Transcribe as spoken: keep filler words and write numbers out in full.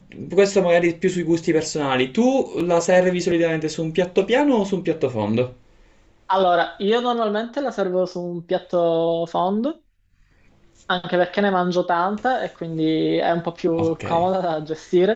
Questo magari più sui gusti personali. Tu la servi solitamente su un piatto piano o su un piatto fondo? Allora, io normalmente la servo su un piatto fondo, anche perché ne mangio tanta e quindi è un po' più Ok. comoda da gestire.